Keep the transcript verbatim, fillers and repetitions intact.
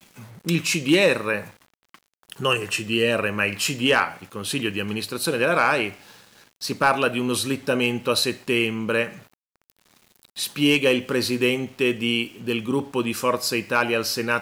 il C D R, non il C D R ma il C D A, il Consiglio di amministrazione della RAI, si parla di uno slittamento a settembre. Spiega il presidente di, del gruppo di Forza Italia al Senato